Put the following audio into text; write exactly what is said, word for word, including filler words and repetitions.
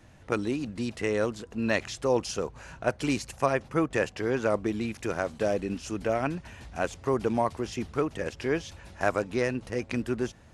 Details next also. At least five protesters are believed to have died in Sudan as pro-democracy protesters have again taken to the